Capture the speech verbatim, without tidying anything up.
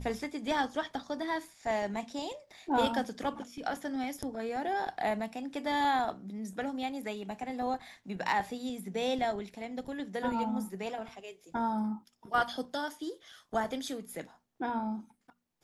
فالست دي هتروح تاخدها في مكان هي اه. كانت اتربت فيه اصلا وهي صغيره، آه، مكان كده بالنسبه لهم يعني زي مكان اللي هو بيبقى فيه زباله والكلام ده كله، يفضلوا يلموا اه. الزباله والحاجات دي، اه. وهتحطها فيه وهتمشي وتسيبها. اه.